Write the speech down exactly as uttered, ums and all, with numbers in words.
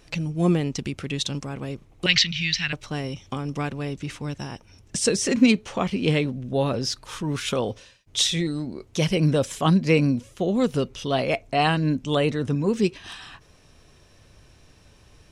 Woman to be produced on Broadway. Langston Hughes had a play on Broadway before that. So Sidney Poitier was crucial to getting the funding for the play and later the movie.